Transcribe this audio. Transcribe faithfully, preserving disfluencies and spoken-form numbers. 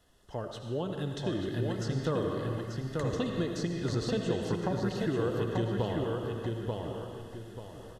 Parts one and two and mixing thoroughly. And mixing thoroughly. Complete mixing is essential for proper cure and good bond.